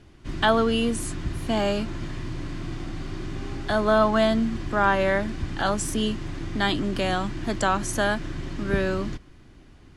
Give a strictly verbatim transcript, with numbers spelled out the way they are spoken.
Eloise, Faye, Elowen, Briar, Elsie, Nightingale, Hadassah, Rue,